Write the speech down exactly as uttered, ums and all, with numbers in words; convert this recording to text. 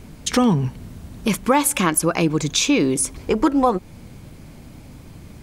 Strong. If breast cancer were able to choose, it wouldn't want